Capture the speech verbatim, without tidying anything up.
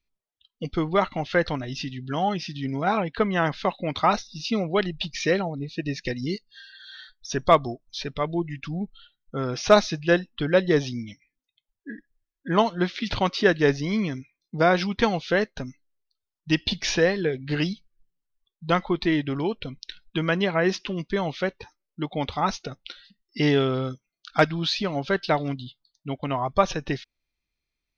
on peut voir qu'en fait on a ici du blanc, ici du noir, et comme il y a un fort contraste, ici on voit les pixels en effet d'escalier. C'est pas beau, c'est pas beau du tout. Euh, ça c'est de l'aliasing. Le filtre anti-aliasing va ajouter en fait des pixels gris d'un côté et de l'autre, de manière à estomper en fait le contraste et euh, adoucir en fait l'arrondi. Donc on n'aura pas cet effet.